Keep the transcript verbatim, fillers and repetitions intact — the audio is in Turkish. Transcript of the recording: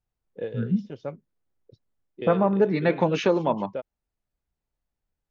Hı Ee, hı. istiyorsan Tamamdır, e, yine konuşalım önümüzdeki ama. iki